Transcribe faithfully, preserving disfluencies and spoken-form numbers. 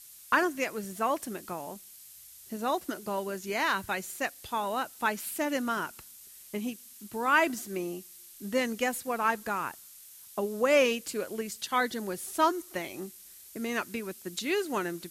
I don't think that was his ultimate goal. His ultimate goal was, yeah, if I set Paul up, if I set him up and he bribes me, then guess what I've got? A way to at least charge him with something. It may not be what the Jews want him to